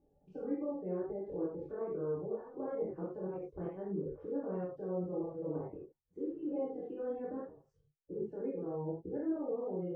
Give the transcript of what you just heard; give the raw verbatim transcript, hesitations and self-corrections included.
Cerebral therapist or prescriber will outline a customized plan with clear milestones along the way, so you can get to feeling your best. With Cerebral, you're not alone in